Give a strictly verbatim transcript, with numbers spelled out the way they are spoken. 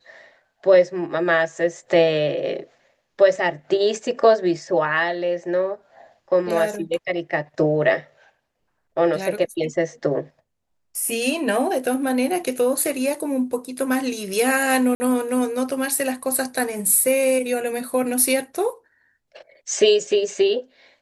pues m- más, este, pues artísticos, visuales, ¿no? Como así Claro, de caricatura, o no sé claro qué que sí. pienses tú. Sí, ¿no? De todas maneras, que todo sería como un poquito más liviano, no, no, no tomarse las cosas tan en serio, a lo mejor, ¿no es cierto? Sí, sí, sí.